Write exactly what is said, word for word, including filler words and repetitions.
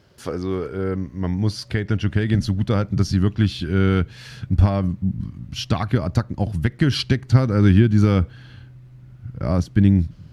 Also ähm, man muss Caitlin Chookagian zugutehalten, dass sie wirklich äh, ein paar starke Attacken auch weggesteckt hat. Also hier dieser ja, Spinning